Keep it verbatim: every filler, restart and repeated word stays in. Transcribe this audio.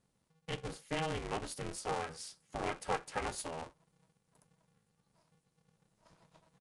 It was fairly modest in size for a titanosaur.